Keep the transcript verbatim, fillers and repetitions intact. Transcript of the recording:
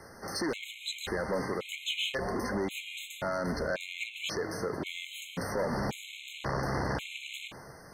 two airports. We have one called a which we and uh, ships that we from.